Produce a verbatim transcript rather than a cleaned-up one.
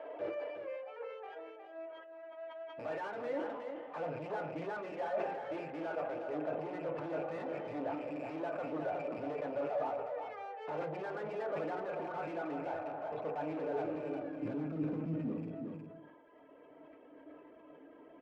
बाजार में अगर गीला गीला मिल जाए, एक गीला का गीले जो फल लगते हैं, गीला गीला का गुदा, गीले के अंदर का भाग, अगर गीला ना मिले तो बाजार में सूखा गीला मिलता है, उसको पानी में गला